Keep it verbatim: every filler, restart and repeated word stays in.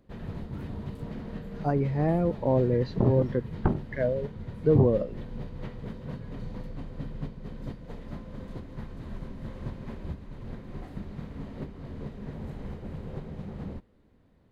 I have always wanted to travel the world.